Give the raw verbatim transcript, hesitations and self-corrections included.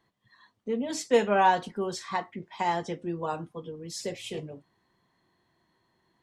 The newspaper articles had prepared everyone for the reception of